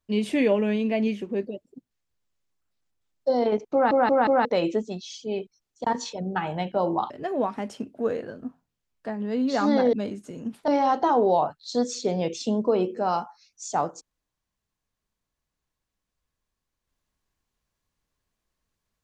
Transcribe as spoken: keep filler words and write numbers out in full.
你去游轮应该你只会更对，不然不然不然不然得自己去加钱买那个网。那个网还挺贵的呢，感觉一两百是，美金。对啊，但我之前有听过一个小